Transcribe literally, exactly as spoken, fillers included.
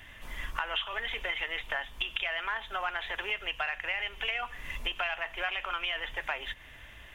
a los jóvenes y pensionistas, y que además no van a servir ni para crear empleo ni para reactivar la economía de este país.